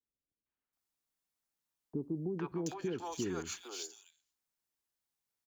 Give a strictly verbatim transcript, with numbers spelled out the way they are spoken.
Так и будешь молчать, что ли?